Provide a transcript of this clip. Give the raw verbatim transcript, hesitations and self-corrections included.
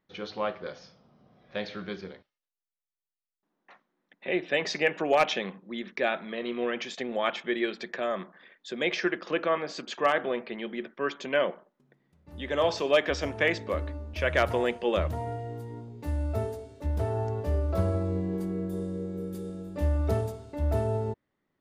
just like this. Thanks for visiting. Hey, thanks again for watching. We've got many more interesting watch videos to come, so make sure to click on the subscribe link and you'll be the first to know. You can also like us on Facebook. Check out the link below.